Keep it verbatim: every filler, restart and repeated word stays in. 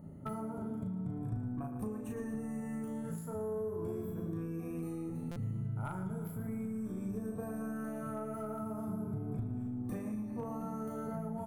My portrait is solely for me. I'm a freely about. Think what I want.